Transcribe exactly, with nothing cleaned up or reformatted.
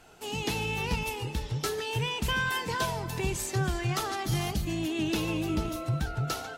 मेरे कांधों पे सोया रहे।